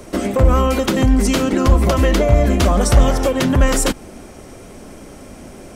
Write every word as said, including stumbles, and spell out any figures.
For all the things you do for me daily, gonna start spreading the message.